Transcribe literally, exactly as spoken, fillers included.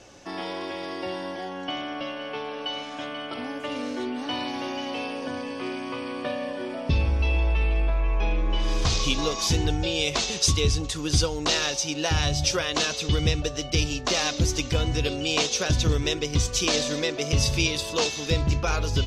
He looks in the mirror, stares into his own eyes. He lies, trying not to remember the day he died. Puts the gun to the mirror, tries to remember his tears. Remember his fears flow from empty bottles of